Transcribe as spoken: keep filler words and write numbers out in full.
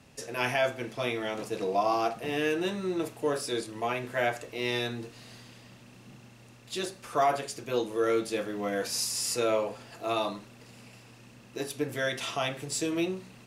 And I have been playing around with it a lot. And then, of course, there's Minecraft and just projects to build roads everywhere. So, um, it's been very time-consuming.